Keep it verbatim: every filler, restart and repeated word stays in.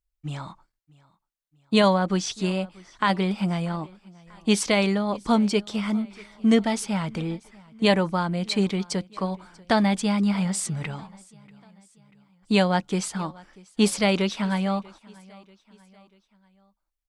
여호와 보시기에 악을 행하여 이스라엘로 범죄케 한 느밧의 아들 여로보암의 죄를 쫓고 떠나지 아니하였으므로 여호와께서 이스라엘을 향하여